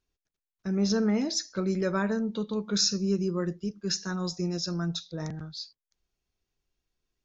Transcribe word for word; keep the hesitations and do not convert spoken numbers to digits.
A més a més, que li llevaren tot el que s'havia divertit gastant els diners a mans plenes.